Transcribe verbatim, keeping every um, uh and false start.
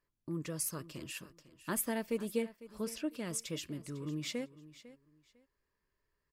اونجا ساکن شد. از طرف دیگه خسرو که از چشم دور میشه